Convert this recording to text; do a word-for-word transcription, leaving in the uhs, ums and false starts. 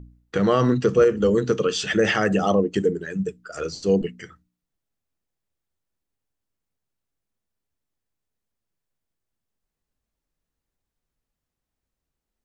تمام. انت طيب لو انت ترشح لي حاجة عربي كده من عندك على ذوقك كده.